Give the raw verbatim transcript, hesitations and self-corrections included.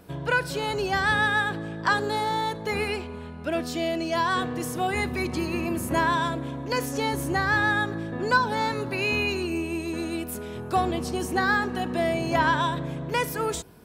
Proč jen já a ne ty? Proč jen já ty svoje vidím, znám? Dnes tě znám mnohem víc. Konečně znám tebe já. Dnes už